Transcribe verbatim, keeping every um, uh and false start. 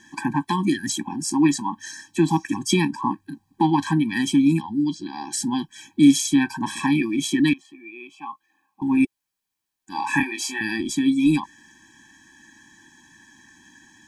可能他当地人喜欢吃，为什么？就是说比较健康，包括它里面一些营养物质啊，什么一些可能含有一些类似于像维啊，还有一些一些营养。